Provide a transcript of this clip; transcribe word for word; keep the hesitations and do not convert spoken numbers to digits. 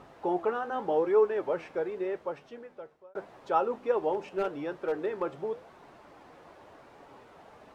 કોંકણાના મૌર્યોને વશ કરીને પશ્ચિમી તટ પર ચાલુક્ય વંશના નિયંત્રણને મજબૂત